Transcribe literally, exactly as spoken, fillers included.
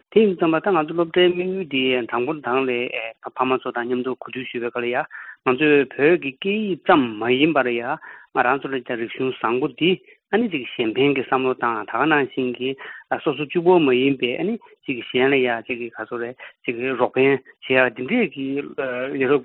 Ting Tamata Antelope Mudi and Tangon Tangle, Pamaso Daniamdo Kudushivakalia, Manzo Pergiki, Tam Mayimbaria, Maranzo Direction Sangudi, and it's champagne Samota, Tana Singi, a Sosujubo Mayimbe, any Sigiania, Sigi Casore, Sigi Robin, Sia Dindiki, Europe